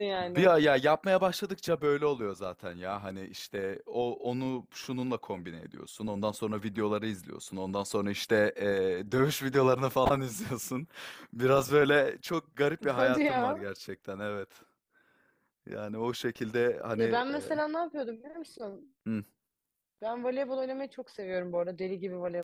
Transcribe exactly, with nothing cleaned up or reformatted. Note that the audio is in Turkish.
Yani. Bir ya yapmaya başladıkça böyle oluyor zaten ya. Hani işte o onu şununla kombine ediyorsun. Ondan sonra videoları izliyorsun. Ondan sonra işte e, dövüş videolarını falan izliyorsun. Biraz böyle çok garip bir Hadi hayatım var ya. gerçekten. Evet. Yani o şekilde hani Ya ben e, mesela ne yapıyordum biliyor musun? hı, Ben voleybol oynamayı çok seviyorum bu arada. Deli gibi voleybol